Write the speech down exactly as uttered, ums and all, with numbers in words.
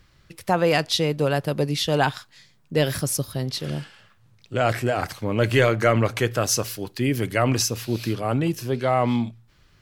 כתב היד שדולת עבדי שלח דרך הסוכן שלה. לאט לאט, כמו נגיע גם לקטע הספרותי, וגם לספרות איראנית, וגם